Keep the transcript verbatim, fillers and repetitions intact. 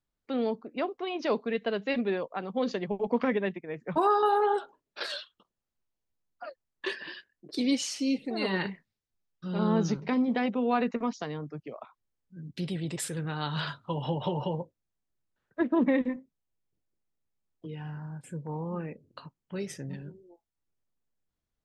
ぷん、よんぷん以上遅れたら全部、あの、本社に報告あげないといけないですよ。ああ、厳しいですね。ああ、時間にだいぶ追われてましたね、あの時は。ビリビリするなぁ。おーいやー、すごい。かっこいいですね。